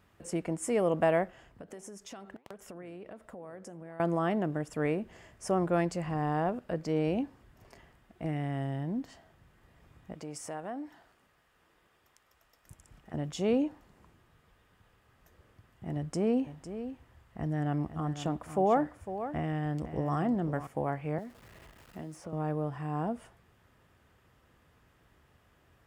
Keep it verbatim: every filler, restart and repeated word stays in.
so you can see a little better. But this is chunk number three of chords, and we're on line number three. So I'm going to have a D and a D seven and a G and a D, a D, and then I'm and on then chunk I'm four, on chunk four and, and line number line. four here. And so I will have